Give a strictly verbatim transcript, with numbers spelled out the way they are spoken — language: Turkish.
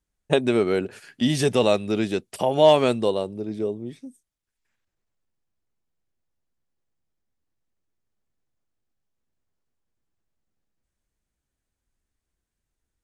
Değil mi böyle? İyice dolandırıcı. Tamamen dolandırıcı olmuşuz.